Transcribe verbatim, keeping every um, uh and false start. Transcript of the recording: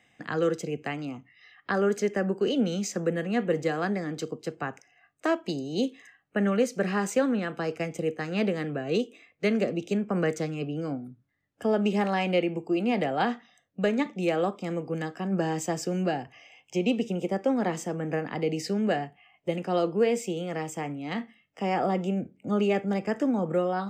alur ceritanya. Alur cerita buku ini sebenarnya berjalan dengan cukup cepat, tapi penulis berhasil menyampaikan ceritanya dengan baik dan gak bikin pembacanya bingung. Kelebihan lain dari buku ini adalah banyak dialog yang menggunakan bahasa Sumba. Jadi bikin kita tuh ngerasa beneran ada di Sumba. Dan kalau gue sih ngerasanya kayak lagi ngelihat mereka tuh ngobrol